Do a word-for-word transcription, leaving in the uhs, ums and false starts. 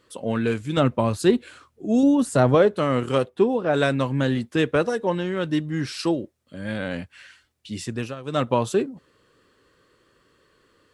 on l'a vu dans le passé, ou ça va être un retour à la normalité. Peut-être qu'on a eu un début chaud, euh, puis c'est déjà arrivé dans le passé.